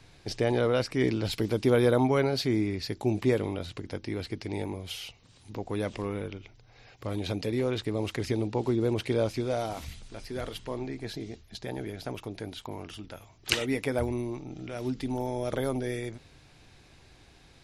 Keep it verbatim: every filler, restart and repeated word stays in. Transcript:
Este año la verdad es que las expectativas ya eran buenas y se cumplieron las expectativas que teníamos un poco ya por, el, por años anteriores, que íbamos creciendo un poco y vemos que la ciudad la ciudad responde y que sí, este año bien, estamos contentos con el resultado. Todavía queda un la último arreón de